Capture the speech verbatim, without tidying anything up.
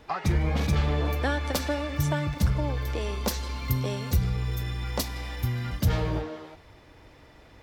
Nothing burns like the cold, babe, babe.